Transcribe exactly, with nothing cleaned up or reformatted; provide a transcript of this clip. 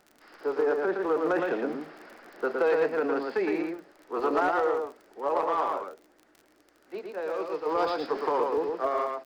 to the official admission that they had been received was a matter of well of hours. Details of the Russian proposal are